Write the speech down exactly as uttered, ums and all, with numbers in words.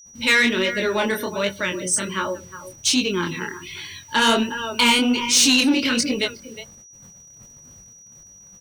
paranoid that her wonderful boyfriend is somehow cheating on her. Um, and she even becomes convinced